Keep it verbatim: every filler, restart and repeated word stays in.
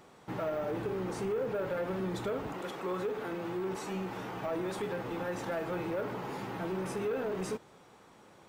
Uh, you can see here the driver is installed. Just close it and you will see a U S B device driver here. And you can see here this is